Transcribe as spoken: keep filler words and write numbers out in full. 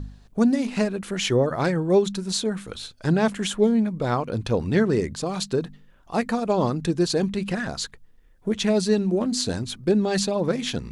When they headed for shore, I arose to the surface, and after swimming about until nearly exhausted, I caught on to this empty cask, which has in one sense been my salvation.